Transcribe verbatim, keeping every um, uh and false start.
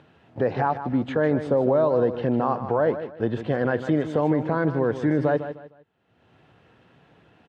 They have to be trained so well or they cannot break. They just can't. And I've seen it so many times where as soon as I